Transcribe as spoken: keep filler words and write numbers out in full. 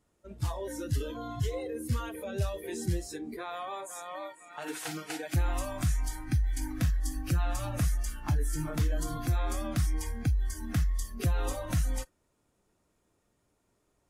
Pause drücken. Jedes Mal verlauf ich mich im Chaos. Alles immer wieder Chaos. Chaos. Alles immer wieder nur Chaos. Chaos.